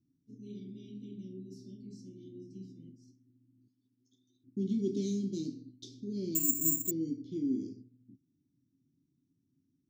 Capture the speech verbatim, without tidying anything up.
The main thing that we was focusing on was defense. When you were down by twelve in the third period,